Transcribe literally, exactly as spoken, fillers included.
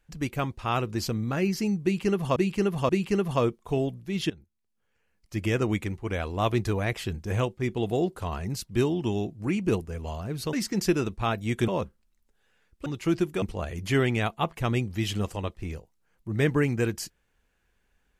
to become part of this amazing beacon of hope, beacon of hope, beacon of hope called Vision. Together we can put our love into action to help people of all kinds build or rebuild their lives. Please consider the part you can play on the Truth of God play during our upcoming Vision-a-thon appeal, remembering that it's